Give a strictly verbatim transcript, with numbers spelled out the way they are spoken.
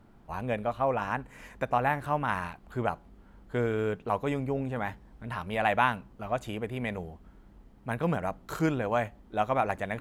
เงินก็เข้าร้านแต่ตอนแรกเข้ามาคือแบบคือเราก็ยุ่งๆใช่ไหมมันถามมีอะไรบ้างเราก็ชี้ไปที่เมนูมันก็เหมือนแบบขึ้นเลยเว้ยแล้วก็แบบหลังจากนั้น